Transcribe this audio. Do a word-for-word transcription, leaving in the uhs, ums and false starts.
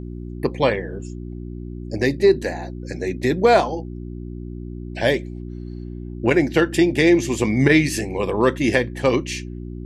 the players, and they did that, and they did well. Hey, winning thirteen games was amazing with a rookie head coach